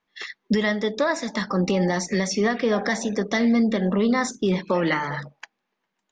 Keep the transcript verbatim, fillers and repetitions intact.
Durante todas estas contiendas la ciudad quedó casi totalmente en ruinas y despoblada.